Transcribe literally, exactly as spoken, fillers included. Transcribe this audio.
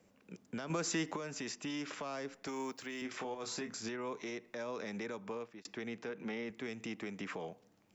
Number sequence is T five two three four six zero eight L and date of birth is twenty-third May twenty twenty-four.